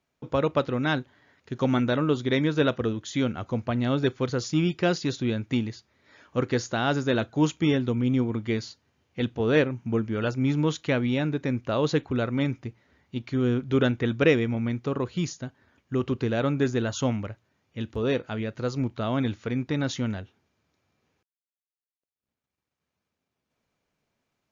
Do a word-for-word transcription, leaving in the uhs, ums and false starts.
paro patronal que comandaron los gremios de la producción, acompañados de fuerzas cívicas y estudiantiles, orquestadas desde la cúspide del dominio burgués. El poder volvió a los mismos que habían detentado secularmente y que durante el breve momento rojista lo tutelaron desde la sombra. El poder había transmutado en el Frente Nacional.